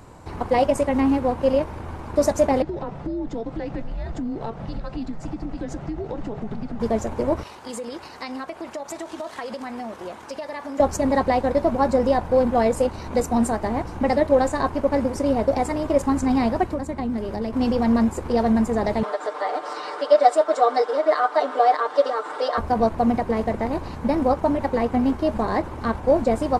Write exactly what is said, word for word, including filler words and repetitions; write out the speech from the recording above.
Apply कैसे करना है वर्क के लिए, तो सबसे पहले तो आपको जॉब अप्लाई करनी है जो आपकी यहाँ की एजेंसी के थ्रू भी कर सकते हो और जॉब पोर्टल के थ्रू भी कर सकते हो इजीली। एंड यहाँ पे कुछ जॉब्स है जो कि बहुत हाई डिमांड में होती है, ठीक है। अगर आप उन जॉब्स के अंदर अप्लाई करते हो तो बहुत जल्दी आपको एम्प्लॉयर से रिस्पॉन्स आता है। बट अगर थोड़ा सा आपकी प्रोफाइल दूसरी है तो ऐसा नहीं कि रिस्पॉन्स नहीं आएगा, बट थोड़ा सा टाइम लगेगा, like may be one month या वन मंथ से ज़्यादा टाइम लग सकता है, ठीक है। जैसे आपको जॉब मिलती है फिर आपका एम्प्लॉयर आपके बिहाफ पे आपका वर्क परमिट अप्लाई करता है। देन वर्क परमिट अप्लाई करने के बाद आपको जैसे ही वर्क